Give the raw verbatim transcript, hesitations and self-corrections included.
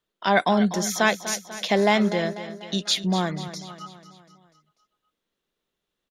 are on the site's calendar each month.